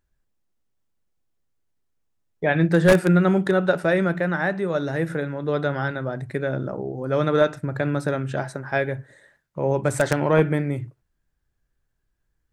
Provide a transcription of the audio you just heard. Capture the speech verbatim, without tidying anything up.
يعني انت شايف ان انا ممكن ابدا في اي مكان عادي، ولا هيفرق الموضوع ده معانا بعد كده لو لو انا بدات في مكان مثلا مش احسن حاجه، هو بس عشان قريب مني؟